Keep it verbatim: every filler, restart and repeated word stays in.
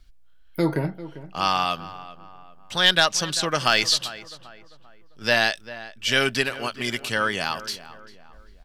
Okay. Okay. Um, planned out some sort of heist that Joe didn't want me to carry out.